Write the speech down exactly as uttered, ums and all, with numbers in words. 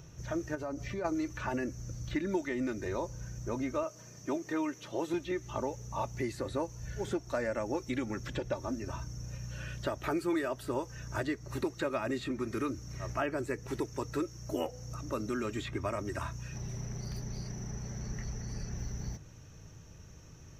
장태산 휴양림 가는 길목에 있는데요. 여기가 용태울 저수지 바로 앞에 있어서 호숫가야라고 이름을 붙였다고 합니다. 자, 방송에 앞서 아직 구독자가 아니신 분들은 빨간색 구독 버튼 꼭 한번 눌러주시기 바랍니다.